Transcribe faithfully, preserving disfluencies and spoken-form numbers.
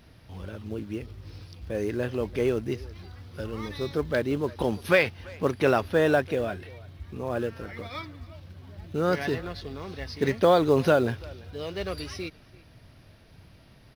Orar muy bien, pedirles lo que ellos dicen, pero nosotros pedimos con fe, porque la fe es la que vale, no vale otra cosa. No, sí. Su nombre, así Cristóbal es. González. ¿De dónde nos visita?